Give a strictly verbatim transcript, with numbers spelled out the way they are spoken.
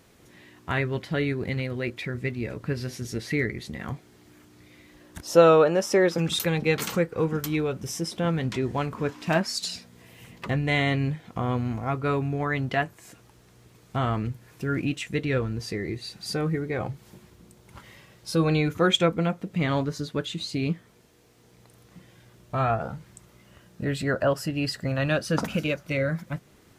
I will tell you in a later video, because this is a series now. So, in this series, I'm just going to give a quick overview of the system and do one quick test. And then, um, I'll go more in depth um, through each video in the series. So, here we go. So, when you first open up the panel, this is what you see. Uh, there's your L C D screen. I know it says Kitty up there. I